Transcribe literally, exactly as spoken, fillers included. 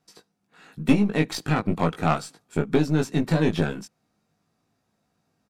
dem Expertenpodcast für Business Intelligence.